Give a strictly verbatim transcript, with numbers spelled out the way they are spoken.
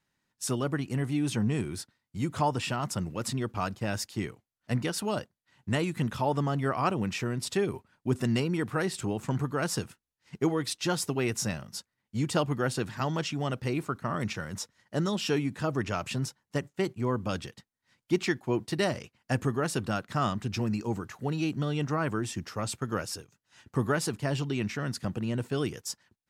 Celebrity interviews or news, you call the shots on what's in your podcast queue. And guess what? Now you can call them on your auto insurance too with the Name Your Price tool from Progressive. It works just the way it sounds. You tell Progressive how much you want to pay for car insurance, and they'll show you coverage options that fit your budget. Get your quote today at Progressive dot com to join the over twenty-eight million drivers who trust Progressive. Progressive Casualty Insurance Company and Affiliates.